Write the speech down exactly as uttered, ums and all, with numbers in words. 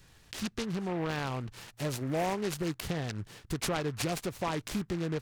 keeping him around as long as they can to try to justify keeping him if